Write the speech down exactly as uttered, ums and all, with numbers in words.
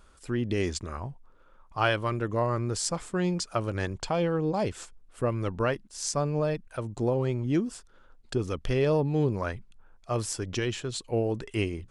three days now, I have undergone the sufferings of an entire life, from the bright sunlight of glowing youth to the pale moonlight of sagacious old age.